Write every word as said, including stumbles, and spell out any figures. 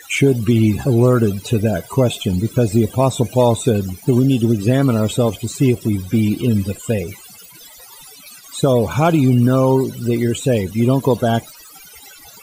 should be alerted to that question, because the Apostle Paul said that we need to examine ourselves to see if we be in the faith. So how do you know that you're saved? You don't go back